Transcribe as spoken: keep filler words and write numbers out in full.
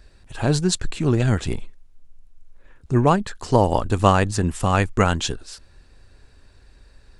It has this peculiarity. The right claw divides in five branches.